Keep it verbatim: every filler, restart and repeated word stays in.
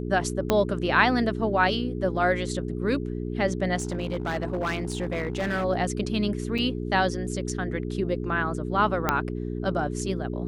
Thus, the bulk of the island of Hawaii, the largest of the group, has been estimated by the Hawaiian Surveyor General as containing three thousand six hundred cubic miles of lava rock above sea level.